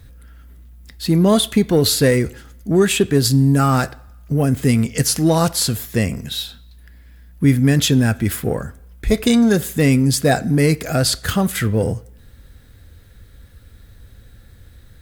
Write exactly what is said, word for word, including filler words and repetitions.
See, most people say worship is not one thing. It's lots of things. We've mentioned that before. Picking the things that make us comfortable